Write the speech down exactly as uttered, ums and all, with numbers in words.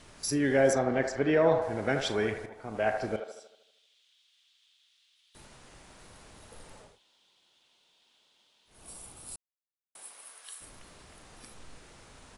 See you guys on the next video, and eventually we'll come back to this.